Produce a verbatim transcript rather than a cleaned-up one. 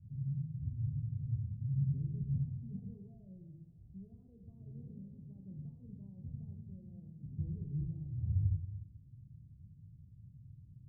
Davis shot the other way. Swatted by Williams like a volleyball spike there. Porter rebound Hunter.